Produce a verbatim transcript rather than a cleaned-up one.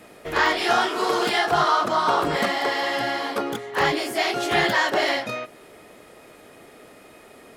علی الگوی بابامه، علی ذکر لبه.